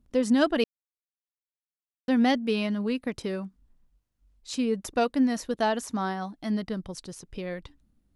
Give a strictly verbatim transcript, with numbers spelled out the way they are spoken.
There's nobody. There med be in a week or two. She had spoken this without a smile, and the dimples disappeared.